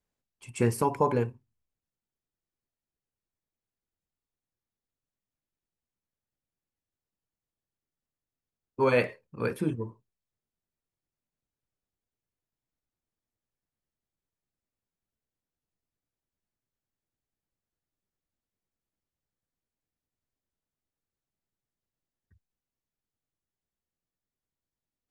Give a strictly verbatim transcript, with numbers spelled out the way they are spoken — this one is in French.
Tu tiens sans problème. Ouais, ouais, toujours.